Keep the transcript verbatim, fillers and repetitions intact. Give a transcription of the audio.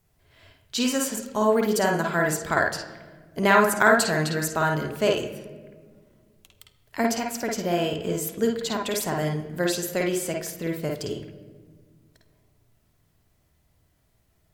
Jesus has already done the hardest part, and now it's our turn to respond in faith. Our text for today is Luke chapter seven, verses thirty-six through fifty.